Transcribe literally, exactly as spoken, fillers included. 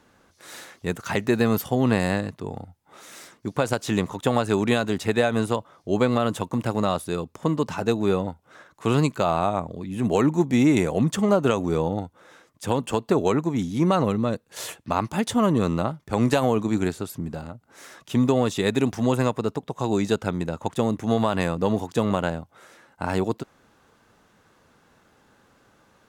얘도 갈 때 되면 서운해 또. 육팔사칠 님 걱정 마세요. 우리 아들 제대하면서 오백만 원 적금 타고 나왔어요. 폰도 다 되고요. 그러니까 요즘 월급이 엄청나더라고요. 저, 저 때 월급이 이만 얼마, 만 팔천 원이었나? 병장 월급이 그랬었습니다. 김동원 씨, 애들은 부모 생각보다 똑똑하고 의젓합니다. 걱정은 부모만 해요. 너무 걱정 말아요. 아, 요것도.